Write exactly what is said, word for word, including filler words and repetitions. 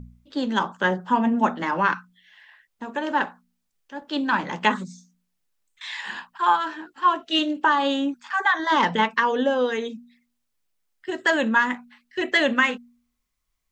ไม่กินหรอกแต่พอมันหมดแล้วอะเราก็เลยแบบก็กินหน่อยละกันพอพอกินไปเท่านั้นแหละแบล็คเอาท์เลยคือตื่นมาคือตื่นมา